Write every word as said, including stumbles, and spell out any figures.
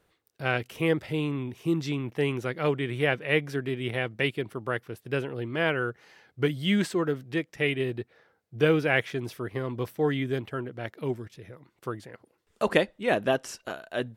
uh, campaign hinging things like, oh, did he have eggs or did he have bacon for breakfast? It doesn't really matter. But you sort of dictated those actions for him before you then turned it back over to him, for example. Okay, yeah, that's a,